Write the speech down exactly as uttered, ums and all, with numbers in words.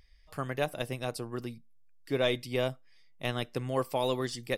permadeath. I think that's a really good idea. And like the more followers you get